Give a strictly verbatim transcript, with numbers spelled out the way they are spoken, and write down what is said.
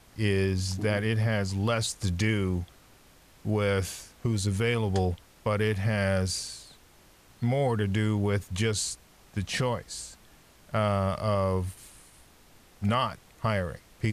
is that it has less to do with who's available, but it has more to do with just the choice uh, of not hiring.